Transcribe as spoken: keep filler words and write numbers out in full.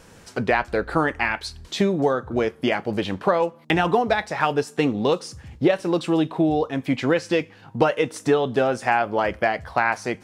adapt their current apps to work with the Apple Vision Pro. And now going back to how this thing looks, yes, it looks really cool and futuristic, but it still does have like that classic